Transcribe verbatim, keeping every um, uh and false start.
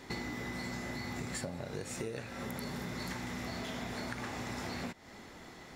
Take some of this here.